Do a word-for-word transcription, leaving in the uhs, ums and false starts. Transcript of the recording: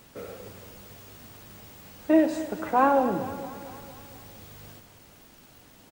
Yes, the crown.